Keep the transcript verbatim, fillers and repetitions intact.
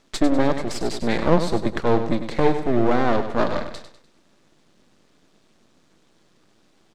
Two matrices may also be called the K four Rao product.